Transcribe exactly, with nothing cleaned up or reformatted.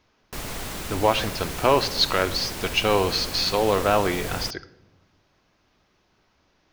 The Washington Post describes the show's Solar Valley as the